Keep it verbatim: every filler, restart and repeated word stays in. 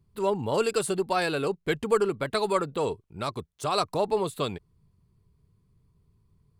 ప్రభుత్వం మౌలిక సదుపాయాలలో పెట్టుబడులు పెట్టకపోవడంతో నాకు చాలా కోపమొస్తోంది.